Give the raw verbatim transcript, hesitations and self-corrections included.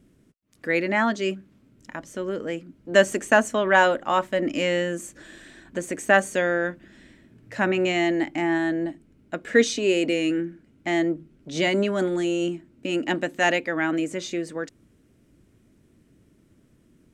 Great analogy. Absolutely. The successful route often is the successor coming in and appreciating and genuinely being empathetic around these issues we're